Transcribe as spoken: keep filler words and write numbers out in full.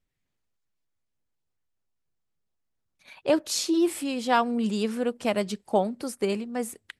Eu tive já um livro que era de contos dele, mas